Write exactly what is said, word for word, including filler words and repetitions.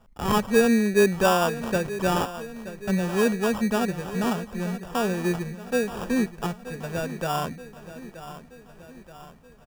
Autumn, good dog, such dog, and the wood wasn't out of his mouth when Collar was in full swoosh after the dog.